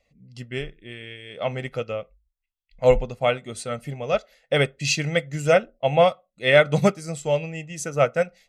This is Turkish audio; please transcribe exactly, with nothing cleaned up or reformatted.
gibi e, Amerika'da, Avrupa'da faaliyet gösteren firmalar evet pişirmek güzel ama eğer domatesin soğanın iyi değilse zaten